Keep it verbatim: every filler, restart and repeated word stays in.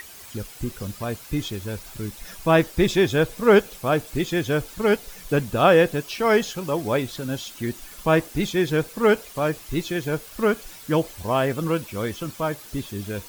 You pick on five pieces of fruit, five pieces of fruit, five pieces of fruit, the diet a choice for the wise and astute. Five pieces of fruit, five pieces of fruit, you'll thrive and rejoice on five pieces of